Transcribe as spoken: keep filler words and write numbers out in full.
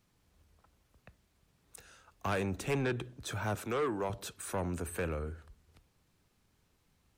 I intended to have no rot from the fellow.